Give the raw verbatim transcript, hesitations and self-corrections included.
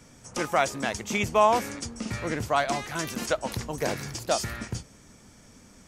We're gonna fry some mac and cheese balls. We're gonna fry all kinds of stuff. Oh, oh God, stuff.